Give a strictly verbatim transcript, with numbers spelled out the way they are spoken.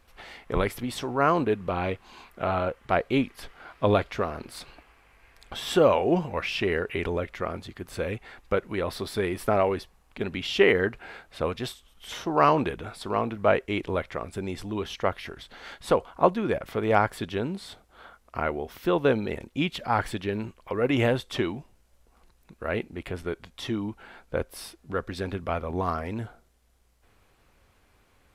It likes to be surrounded by, uh, by eight electrons. So, or share eight electrons, you could say, but we also say it's not always going to be shared, so just surrounded, surrounded by eight electrons in these Lewis structures. So I'll do that for the oxygens. I will fill them in. Each oxygen already has two, right? Because the, the two that's represented by the line